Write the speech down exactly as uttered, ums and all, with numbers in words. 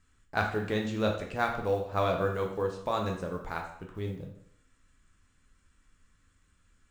After Genji left the capital, however, no correspondence ever passed between them.